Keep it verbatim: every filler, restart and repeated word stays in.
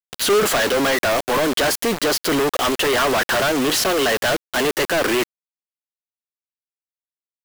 चड फायदो मेळटा म्हणून जास्तीत जास्त लोक आमच्या ह्या वाठारांत मिरसांग लायतात आनी तेका रेट